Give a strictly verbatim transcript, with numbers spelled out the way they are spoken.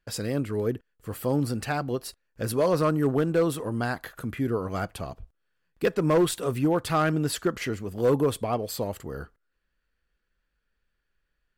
that's an Android, for phones and tablets, as well as on your Windows or Mac computer or laptop. Get the most of your time in the Scriptures with Logos Bible software.